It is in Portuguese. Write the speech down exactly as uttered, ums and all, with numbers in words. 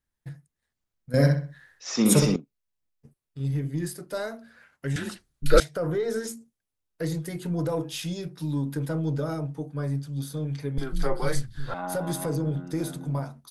né? Sim, Só que sim. em revista tá. A gente, acho que talvez a gente tenha que mudar o título, tentar mudar um pouco mais a introdução, incremento, mais, sabe, fazer um texto com Ah, uma